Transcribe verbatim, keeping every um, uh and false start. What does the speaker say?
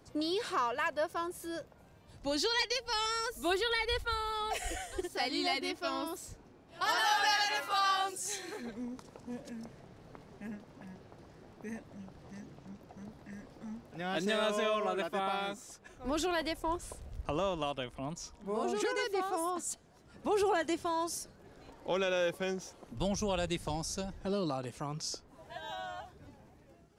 你好La Défense. Bonjour La Défense. Bonjour La Défense. Salut La Défense. Hello La Défense. 안녕하세요 La Défense. Bonjour La Défense. Hello La Défense. Bonjour La Défense. Bonjour La Défense. Hola La Défense. Bonjour à La Défense. Hello La Défense.